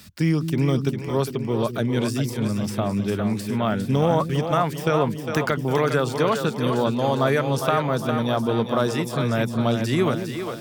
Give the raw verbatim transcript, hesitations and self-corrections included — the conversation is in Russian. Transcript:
тылки, ну это просто было омерзительно на самом деле, максимально. Но Вьетнам в целом, ты как бы вроде ждешь от него, но, наверное, самое для меня было поразительно — это Мальдивы.